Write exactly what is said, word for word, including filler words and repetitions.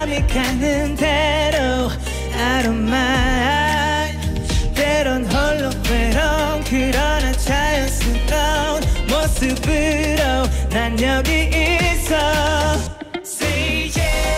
마음이 가는 대로 out of mind. 때론 홀로 외로운 그러나 자연스러운 모습으로 난 여기 있어.